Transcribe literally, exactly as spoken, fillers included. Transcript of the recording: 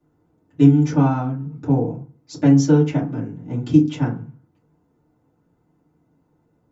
Lim Chuan Poh, Spencer Chapman and Kit Chan.